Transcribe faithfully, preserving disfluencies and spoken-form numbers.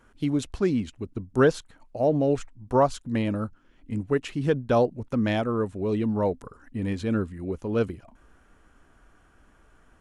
He was pleased with the brisk, almost brusque manner in which he had dealt with the matter of William Roper in his interview with Olivia.